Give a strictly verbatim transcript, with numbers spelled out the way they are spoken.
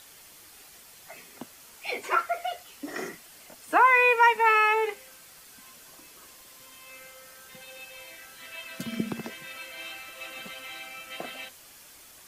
Sorry. Sorry, my bad.